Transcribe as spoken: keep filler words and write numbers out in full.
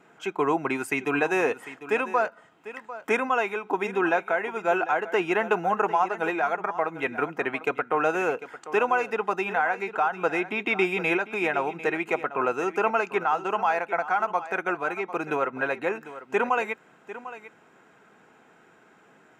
குழு முடிவு செய்துள்ளது. திரும்ப திருமலையில் குவிந்துள்ள கழிவுகள் அடுத்த இரண்டு மூன்று மாதங்களில் அகற்றப்படும் என்றும் தெரிவிக்கப்பட்டுள்ளது. திருமலை திருப்பதியின் அழகை காண்பதை டிடிடியின் இலக்கு எனவும் தெரிவிக்கப்பட்டுள்ளது. திருமலைக்கு நாள்தோறும் ஆயிரக்கணக்கான பக்தர்கள் வருகை புரிந்து வரும் நிலையில் திருமலையில் திருமலையில்